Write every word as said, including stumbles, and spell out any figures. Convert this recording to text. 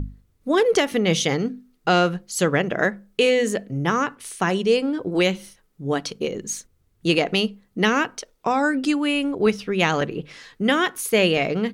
One definition of surrender is not fighting with what is. You get me? Not arguing with reality. Not saying,